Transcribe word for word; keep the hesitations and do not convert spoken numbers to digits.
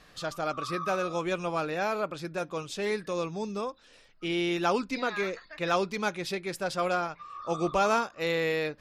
O sea, hasta la presidenta del gobierno balear, la presidenta del Consell, todo el mundo. Y la última, que, que la última que sé que estás ahora ocupada, eh,